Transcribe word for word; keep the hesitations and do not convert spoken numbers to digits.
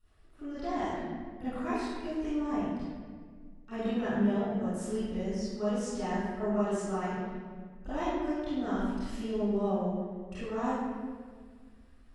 from the dead, and Christ will give thee light. I do not know what sleep is, what is death, or what is light, but I am waked enough to feel woe, to rise